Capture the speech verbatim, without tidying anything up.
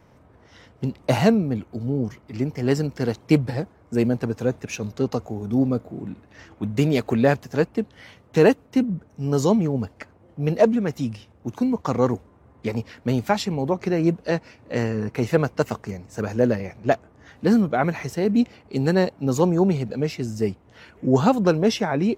من اهم الامور اللي انت لازم ترتبها زي ما انت بترتب شنطتك وهدومك والدنيا كلها بتترتب، ترتب نظام يومك من قبل ما تيجي وتكون مقرره. يعني ما ينفعش الموضوع كده يبقى آه كيفما اتفق يعني سبهلله يعني، لا لازم ابقى عامل حسابي ان انا نظام يومي هيبقى ماشي ازاي وهفضل ماشي عليه